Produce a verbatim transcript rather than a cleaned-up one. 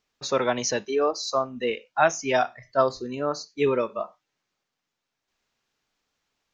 Los organizativos son de Asia, Estados Unidos y Europa.